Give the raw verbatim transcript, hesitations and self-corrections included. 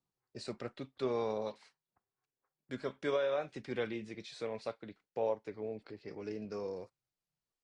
E soprattutto più, che- più vai avanti più realizzi che ci sono un sacco di porte comunque che volendo